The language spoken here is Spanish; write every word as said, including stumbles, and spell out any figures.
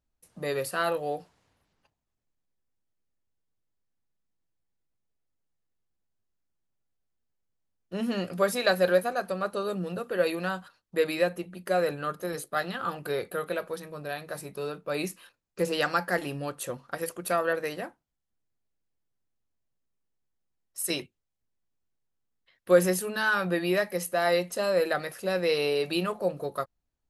¿Bebes algo? Ujú. Pues sí, la cerveza la toma todo el mundo, pero hay una bebida típica del norte de España, aunque creo que la puedes encontrar en casi todo el país, que se llama calimocho. ¿Has escuchado hablar de ella? Sí. Pues es una bebida que está hecha de la mezcla de vino con Coca-Cola.